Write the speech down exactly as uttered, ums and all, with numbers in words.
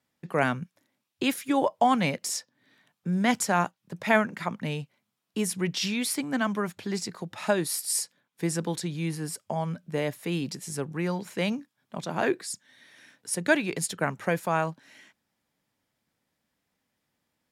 Instagram. If you're on it, Meta, the parent company, is reducing the number of political posts visible to users on their feed. This is a real thing, not a hoax. So go to your Instagram profile